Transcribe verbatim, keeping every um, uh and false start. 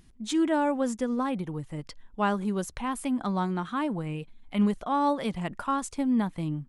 Judar was delighted with it while he was passing along the highway, and withal it had cost him nothing.